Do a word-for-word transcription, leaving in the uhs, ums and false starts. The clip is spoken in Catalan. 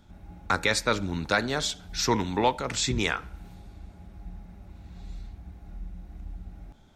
Aquestes muntanyes són un bloc hercinià.